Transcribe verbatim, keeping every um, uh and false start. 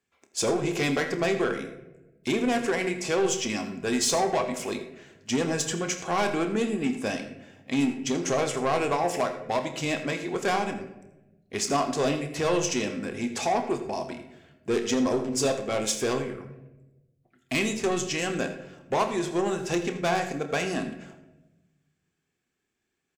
So he came back to Mayberry. Even after Andy tells Jim that he saw Bobby Fleet, Jim has too much pride to admit anything, and Jim tries to write it off like Bobby can't make it without him. It's not until Andy tells Jim that he talked with Bobby that Jim opens up about his failure. Andy tells Jim that Bobby is willing to take him back in the band,